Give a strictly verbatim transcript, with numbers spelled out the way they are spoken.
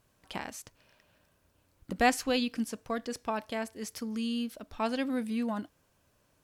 podcast. The best way you can support this podcast is to leave a positive review on